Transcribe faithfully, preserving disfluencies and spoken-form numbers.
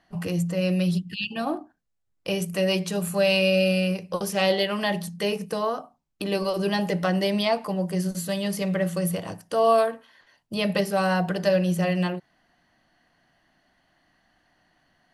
que este mexicano, este de hecho fue, o sea, él era un arquitecto y luego durante pandemia como que su sueño siempre fue ser actor y empezó a protagonizar en algo.